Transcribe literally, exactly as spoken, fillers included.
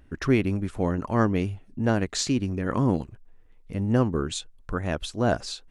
retreating before an army not exceeding their own, in numbers perhaps less.